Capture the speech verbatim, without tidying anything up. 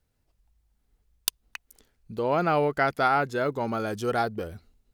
Dɔwɔnawo katã adze egɔme le Dzoragbe.